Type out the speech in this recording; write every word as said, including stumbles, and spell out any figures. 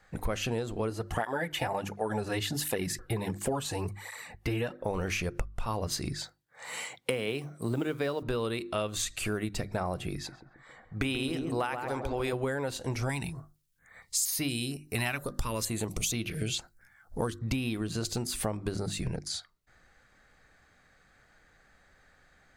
The question is, what is the primary challenge organizations face in enforcing data ownership policies? A, limited availability of security technologies. B, lack of employee awareness and training. C, inadequate policies and procedures. Or D, resistance from business units.